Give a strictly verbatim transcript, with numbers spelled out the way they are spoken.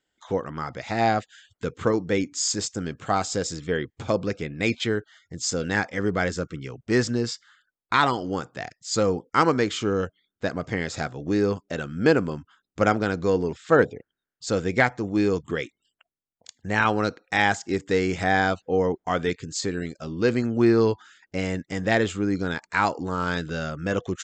court on my behalf. The probate system and process is very public in nature. And so now everybody's up in your business. I don't want that. So I'm going to make sure that my parents have a will at a minimum, but I'm going to go a little further. So if they got the will, great. Now I want to ask if they have, or are they considering a living will? And, and that is really going to outline the medical